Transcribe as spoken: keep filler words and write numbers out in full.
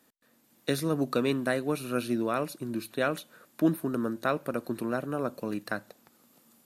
És l'abocament d'aigües residuals industrials punt fonamental per a controlar-ne la qualitat.